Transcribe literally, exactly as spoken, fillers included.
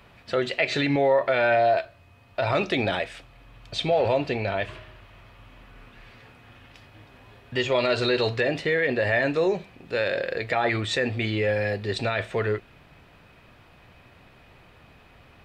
So it's actually more uh, a hunting knife, a small hunting knife. This one has a little dent here in the handle. The guy who sent me uh, this knife for the